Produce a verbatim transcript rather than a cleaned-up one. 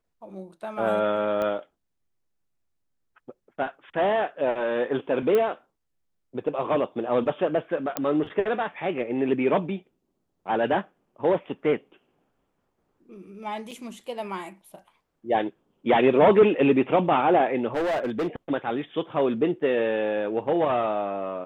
ومجتمعات. آه فالتربيه بتبقى غلط من الاول. بس بس ما المشكله بقى في حاجه، ان اللي بيربي على ده هو الستات. ما عنديش مشكله معاك بصراحه. يعني يعني الراجل اللي بيتربى على ان هو البنت ما تعليش صوتها، والبنت وهو